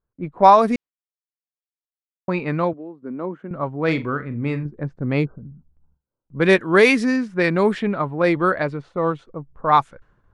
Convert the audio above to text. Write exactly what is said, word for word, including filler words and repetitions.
Equality ennobles the notion of labor in men's estimation, but it raises the notion of labor as a source of profit.